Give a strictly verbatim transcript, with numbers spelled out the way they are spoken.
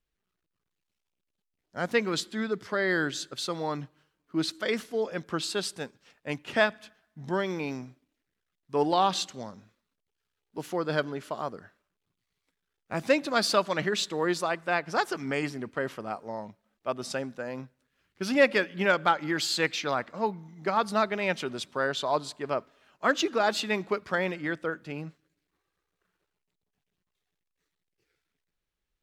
And I think it was through the prayers of someone who was faithful and persistent and kept bringing the lost one before the Heavenly Father. I think to myself when I hear stories like that, because that's amazing to pray for that long about the same thing. Because you get, you know, about year six, you're like, oh, God's not going to answer this prayer, so I'll just give up. Aren't you glad she didn't quit praying at year thirteen?